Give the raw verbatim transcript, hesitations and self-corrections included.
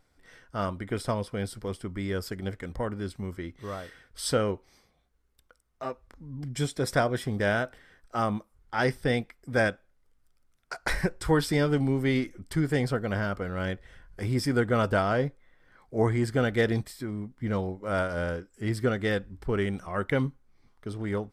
um, because Thomas Wayne is supposed to be a significant part of this movie. Right. So uh, just establishing that, um, I think that towards the end of the movie, two things are going to happen, right? He's either going to die or he's going to get into, you know, uh, he's going to get put in Arkham, because we